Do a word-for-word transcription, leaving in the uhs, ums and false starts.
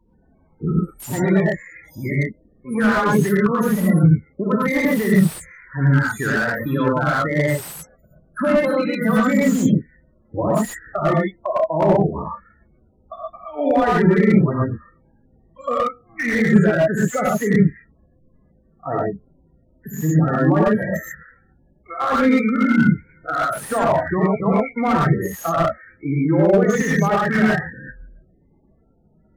Your eyes are glistening. What is this? I'm not sure how I feel about this. Quickly, don't hit me! What? I... Oh... Why do anyone... Uh, isn't that disgusting? I... see I like it. I mean... Uh, stop, don't, don't mind it. Uh, your wish is my command.